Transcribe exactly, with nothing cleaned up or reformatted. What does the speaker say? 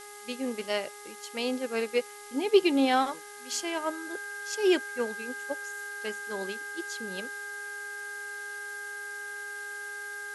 Bir gün bile içmeyince böyle bir ne bir günü ya? Bir şey anlı bir şey yapıyor olayım, çok stresli olayım, içmeyeyim.